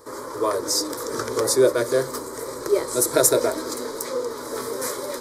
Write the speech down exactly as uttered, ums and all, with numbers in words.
divides. You want to see that back there? Yes. Let's pass that back.